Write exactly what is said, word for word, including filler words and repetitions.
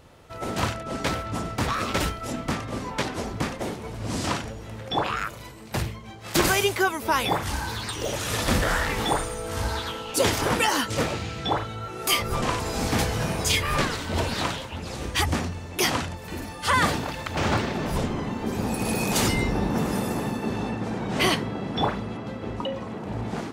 Dividing cover fire.